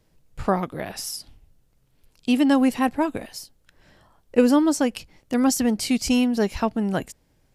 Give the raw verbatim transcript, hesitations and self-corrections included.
progress, even though we've had progress. It was almost like there must have been two teams like helping like